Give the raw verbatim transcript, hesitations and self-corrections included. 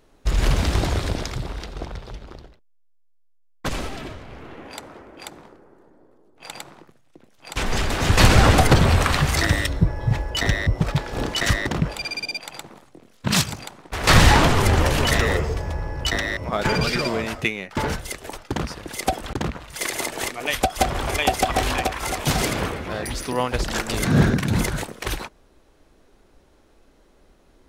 I don't want to do anything eh. My leg, my leg is coming back. Uh, these two rounds just need